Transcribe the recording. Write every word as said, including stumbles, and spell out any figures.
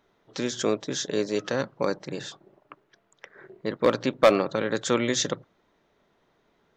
ত্রিশ চৌত্রিশ, এই যে এটা পঁয়ত্রিশ, এরপর তিপ্পান্ন, তাহলে এটা চল্লিশ, এটা